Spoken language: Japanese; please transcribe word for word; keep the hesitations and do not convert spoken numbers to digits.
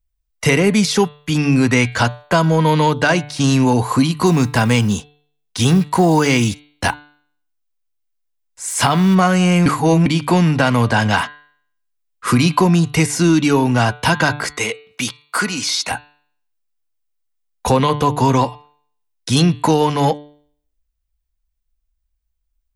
テレビショッピングで買ったものの代金を振り込むために銀行へ行った。さんまんえんを振り込んだのだが、振込手数料が高くてびっくりした。このところ、銀行の